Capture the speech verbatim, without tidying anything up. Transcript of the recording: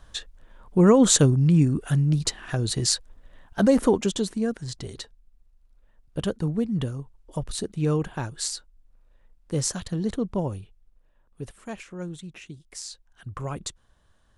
were also new and neat houses, and they thought just as the others did. But at the window opposite the old house there sat a little boy with fresh rosy cheeks and bright